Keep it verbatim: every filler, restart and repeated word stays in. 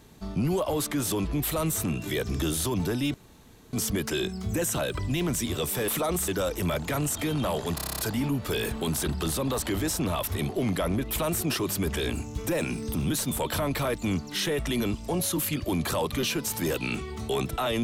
Nur aus gesunden Pflanzen werden gesunde Lebensmittel. Deshalb nehmen Sie Ihre Pflanzenbilder immer ganz genau unter die Lupe und sind besonders gewissenhaft im Umgang mit Pflanzenschutzmitteln. Denn sie müssen vor Krankheiten, Schädlingen und zu viel Unkraut geschützt werden. Und ein